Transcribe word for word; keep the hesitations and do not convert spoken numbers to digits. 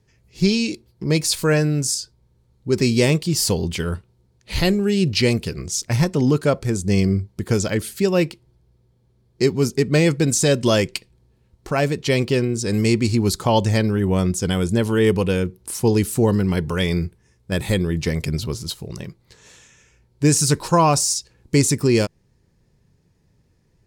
He makes friends with a Yankee soldier, Henry Jenkins. I had to look up his name because I feel like it was, it may have been said like Private Jenkins, and maybe he was called Henry once, and I was never able to fully form in my brain that Henry Jenkins was his full name. This is a cross, basically a